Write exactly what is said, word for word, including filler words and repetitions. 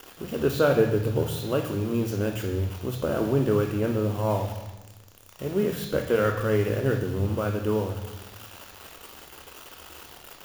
We had decided that the most likely means of entry was by a window at the end of the hall, and we expected our prey to enter the room by the door.